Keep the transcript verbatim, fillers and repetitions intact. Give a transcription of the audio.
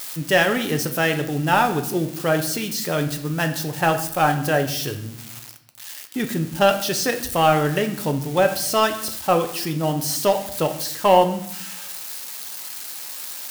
Derry is available now with all proceeds going to the Mental Health Foundation. You can purchase it via a link on the website poetry non stop dot com